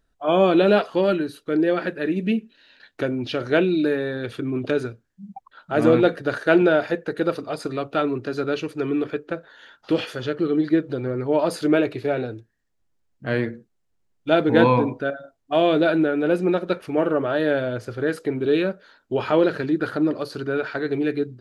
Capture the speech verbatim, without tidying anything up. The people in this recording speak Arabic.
اه لا لا خالص، كان ليا واحد قريبي كان شغال آه، في المنتزه. عايز اقول اه. لك دخلنا حته كده في القصر اللي هو بتاع المنتزه ده، شفنا منه حته تحفه، شكله جميل جدا يعني، هو قصر ملكي فعلا. ايوه. لا بجد واو. انت، اه لا انا انا لازم ناخدك في مره معايا سفريه اسكندريه، واحاول اخليه يدخلنا القصر ده، ده حاجه جميله جدا.